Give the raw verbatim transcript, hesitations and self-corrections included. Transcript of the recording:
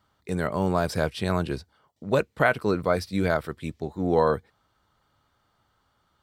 in their own lives have challenges. What practical advice do you have for people who are